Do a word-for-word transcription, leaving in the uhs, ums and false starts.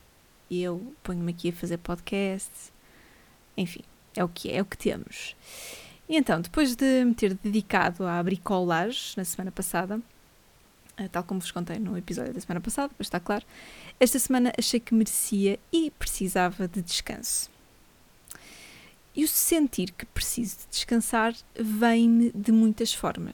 e eu ponho-me aqui a fazer podcasts, enfim, é o que é, é o que temos. E então, depois de me ter dedicado à bricolagem na semana passada, tal como vos contei no episódio da semana passada, mas está claro, esta semana achei que merecia e precisava de descanso. E o sentir que preciso de descansar vem-me de muitas formas.